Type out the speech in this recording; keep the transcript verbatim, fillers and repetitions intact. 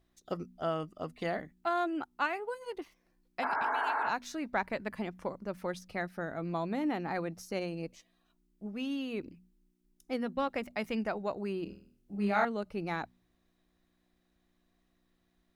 of of, of care? Um, I would. I, I mean, I would actually bracket the kind of for, the forced care for a moment, and I would say we, in the book, I, th- I think that what we we are looking at